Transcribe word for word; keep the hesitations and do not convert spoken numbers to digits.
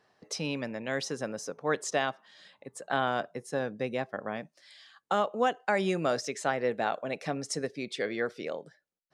team and the nurses and the support staff. It's uh, it's a big effort, right? Uh, what are you most excited about when it comes to the future of your field?